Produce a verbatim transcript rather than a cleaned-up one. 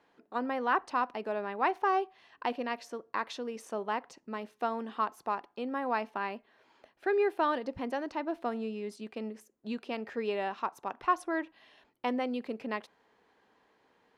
On my laptop, I go to my Wi-Fi. I can actually select my phone hotspot in my Wi-Fi. From your phone, it depends on the type of phone you use. You can you can create a hotspot password, and then you can connect.